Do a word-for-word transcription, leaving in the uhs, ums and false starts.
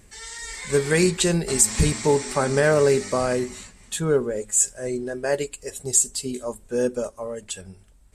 The region is peopled primarily by Tuaregs, a nomadic ethnicity of Berber origin.